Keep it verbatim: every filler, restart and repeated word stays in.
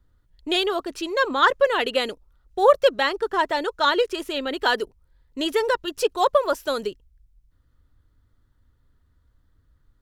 నేను ఒక చిన్న మార్పును అడిగాను, పూర్తి బ్యాంకు ఖాతాను ఖాళీ చేసెయ్యమని కాదు! నిజంగా పిచ్చి కోపం వస్తోంది.